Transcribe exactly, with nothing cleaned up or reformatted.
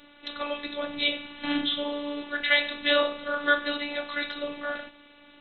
It's gonna be one game, so we're trying to build, we're, we're building a curriculum.